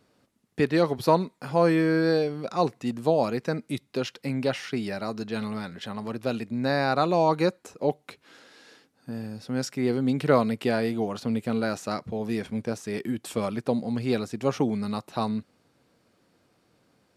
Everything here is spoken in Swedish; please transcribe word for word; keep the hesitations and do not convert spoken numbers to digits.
Peter Jakobsson har ju alltid varit en ytterst engagerad general manager. Han har varit väldigt nära laget och eh, som jag skrev i min krönika igår, som ni kan läsa på v f punkt se utförligt om, om hela situationen, att han